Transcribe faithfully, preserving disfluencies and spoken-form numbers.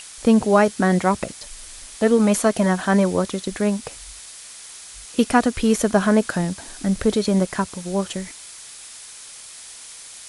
Think white man drop it. Little Missa can have honey water to drink. He cut a piece of the honeycomb and put it in the cup of water.